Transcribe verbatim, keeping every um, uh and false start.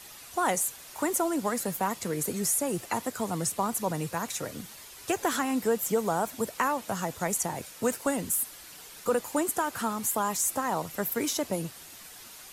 Plus, Quince only works with factories that use safe, ethical, and responsible manufacturing. Get the high-end goods you'll love without the high price tag with Quince. Go to quince dot com slash style for free shipping